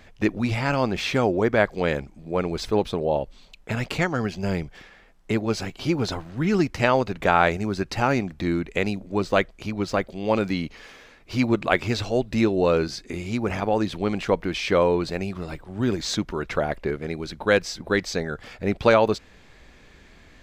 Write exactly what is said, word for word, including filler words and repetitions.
that we had on the show way back when, when it was Phillips and Wall, and I can't remember his name. It was like he was a really talented guy, and he was an Italian dude, and he was like he was like one of the he would like his whole deal was he would have all these women show up to his shows, and he was like really super attractive, and he was a great great singer, and he'd play all this